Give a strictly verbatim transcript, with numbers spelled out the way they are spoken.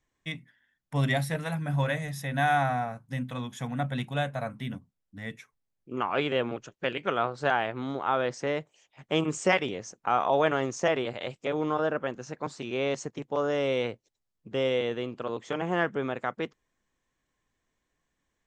Y podría ser de las mejores escenas de introducción a una película de Tarantino, de hecho. No, y de muchas películas, o sea, es mu- a veces en series, ah, o bueno, en series, es que uno de repente se consigue ese tipo de, de, de introducciones en el primer capítulo